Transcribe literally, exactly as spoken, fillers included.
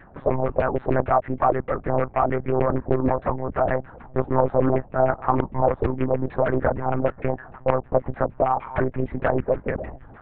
होता है उसमें काफी तारे पड़ते हैं और तारे जो अनुकूल मौसम होता है उस मौसम में हम मौसम की भविष्यवाणी का ध्यान रखें और प्रति सप्ताह हल्की सिंचाई करते रहें।